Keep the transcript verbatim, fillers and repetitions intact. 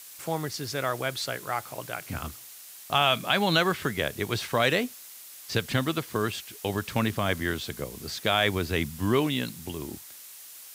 performances at our website, rock hall dot com. Um, I will never forget. It was Friday, September the first, over twenty-five years ago. The sky was a brilliant blue.